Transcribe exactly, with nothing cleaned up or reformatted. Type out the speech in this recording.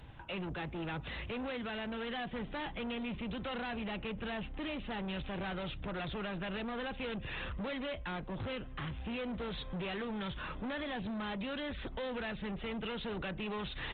educativa. En Huelva la novedad está en el Instituto Rábida, que tras tres años cerrados por las obras de remodelación vuelve a acoger a cientos de alumnos, una de las mayores obras en centros educativos